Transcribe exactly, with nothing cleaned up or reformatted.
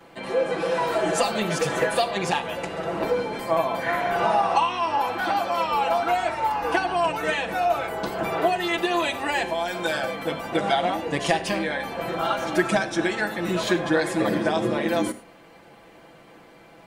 Something's, something's happened. Oh. Oh, come on, ref! Come on, ref! What are you doing, ref? Find the, the, the batter. The catcher? Yeah. The catcher, do you reckon he should dress him like a Darth Vader?